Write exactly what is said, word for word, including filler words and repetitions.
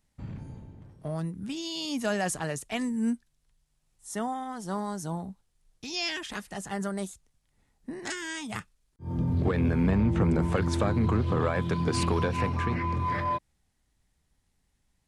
Und wie soll das alles enden? So, so, so. Ihr schafft das also nicht. Naja. When the men from the Volkswagen Group arrived at the Skoda factory,